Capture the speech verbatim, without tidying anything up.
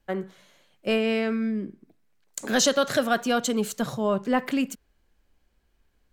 רשתות חברתיות שנפתחות, להקליט